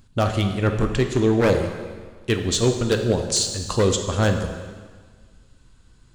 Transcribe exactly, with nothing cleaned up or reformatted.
knocking in a particular way. It was opened at once and closed behind them.